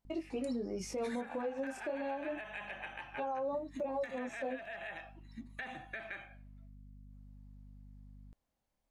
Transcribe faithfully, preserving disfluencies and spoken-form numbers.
ter filhos. Isso é uma coisa, se calhar, para a longo prazo, não sei.